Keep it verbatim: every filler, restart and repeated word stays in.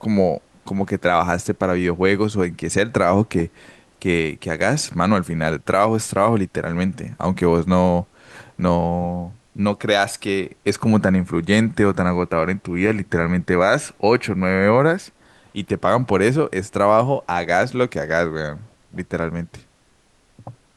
como, como que trabajaste para videojuegos o en que sea el trabajo que, que, que hagas, mano, al final el trabajo es trabajo literalmente, aunque vos no, no, no creas que es como tan influyente o tan agotador en tu vida, literalmente vas ocho, nueve horas y te pagan por eso, es trabajo, hagas lo que hagas, weón, literalmente.